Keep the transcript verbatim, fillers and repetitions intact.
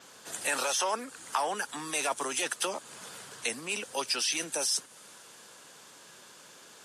en razón a un megaproyecto en mil ochocientas